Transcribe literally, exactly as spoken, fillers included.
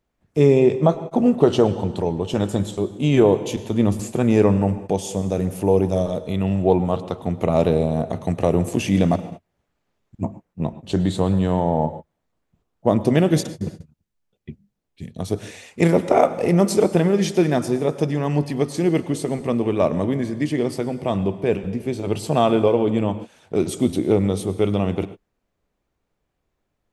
E- ma comunque c'è un controllo, cioè nel senso io, cittadino straniero, non posso andare in Florida in un Walmart a comprare, a comprare un fucile, ma no, no, c'è bisogno quantomeno che... Sì, sì, ass- In realtà eh, non si tratta nemmeno di cittadinanza, si tratta di una motivazione per cui sta comprando quell'arma. Quindi se dici che la sta comprando per difesa personale, loro vogliono... eh, scusi, ehm, su- perdonami, per